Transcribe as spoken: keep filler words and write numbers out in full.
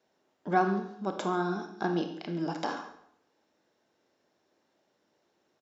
Ram, Mathura, Amit, and Lata.